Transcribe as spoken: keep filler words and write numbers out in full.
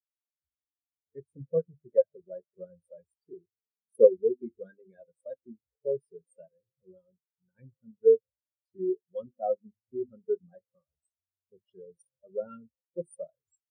It's important to get the right grind size too, so we'll be grinding at a slightly coarser setting, around nine hundred to one thousand three hundred microns, which is around this size.